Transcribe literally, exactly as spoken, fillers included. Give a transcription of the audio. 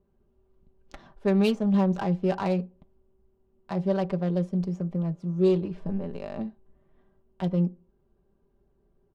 For me, sometimes I feel I I feel like if I listen to something that's really familiar, I think